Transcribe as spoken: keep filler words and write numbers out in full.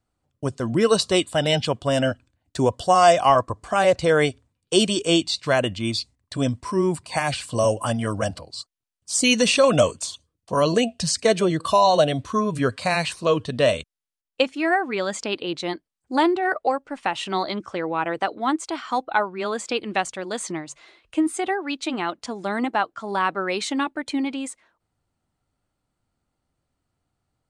with the Real Estate Financial Planner to apply our proprietary eighty-eight strategies to improve cash flow on your rentals. See the show notes for a link to schedule your call and improve your cash flow today. If you're a real estate agent, lender, or professional in Clearwater that wants to help our real estate investor listeners, consider reaching out to learn about collaboration opportunities